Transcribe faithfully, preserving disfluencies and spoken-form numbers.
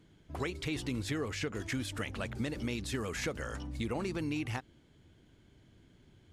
Great tasting zero sugar juice drink like Minute Maid Zero Sugar. You don't even need half